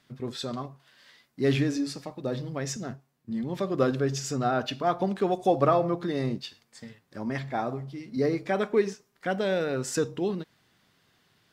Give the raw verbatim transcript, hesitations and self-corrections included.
profissional. E às vezes isso a faculdade não vai ensinar. Nenhuma faculdade vai te ensinar, tipo, ah, como que eu vou cobrar o meu cliente? Sim. É o mercado que... E aí cada coisa, cada setor, né?